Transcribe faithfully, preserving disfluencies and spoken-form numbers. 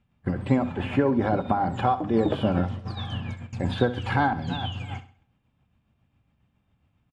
I'm going to attempt to show you how to find top dead center and set the timing